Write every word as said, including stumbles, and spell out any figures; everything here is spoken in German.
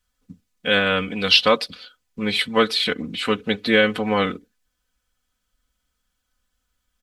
ähm, in der Stadt. Und ich wollte, ich, ich wollte mit dir einfach mal